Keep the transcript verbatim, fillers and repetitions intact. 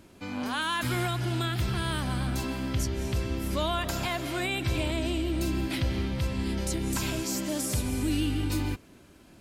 I broke my heart for every game to taste the sweet.